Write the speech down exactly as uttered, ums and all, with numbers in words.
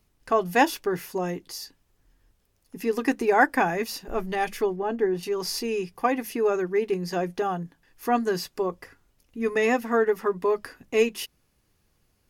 called Vesper flights. If you look at the archives of Natural Wonders, you'll see quite a few other readings I've done from this book. You may have heard of her book, H.